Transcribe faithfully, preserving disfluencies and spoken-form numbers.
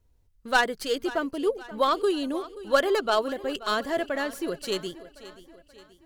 వారు చేతిపంపులు, వాగు ఈను, ఒరల బావులపై ఆధారపడాల్సి వచ్చేది.